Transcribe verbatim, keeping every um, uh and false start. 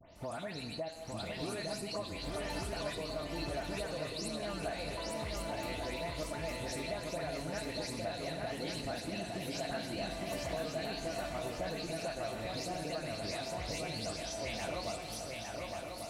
Joder, Militar, Clubes Anticovid, labor conjunto de la vida de los niños online. Nuestro inmenso panel de estudiantes de alumnas de secundaria, taller infantil y vigilancia. Organiza la Facultad de Ciencias de la Universidad de Valencia. Seguidnos en arroba, en arroba, arroba.